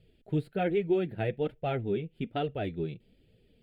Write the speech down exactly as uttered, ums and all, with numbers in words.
খোজকাঢ়ি গৈ ঘাইপথ পাৰ হৈ সিফাল পায়গৈ।